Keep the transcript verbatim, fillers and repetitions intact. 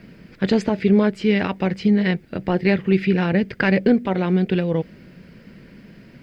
Această afirmație aparține patriarhului Filaret, care în Parlamentul European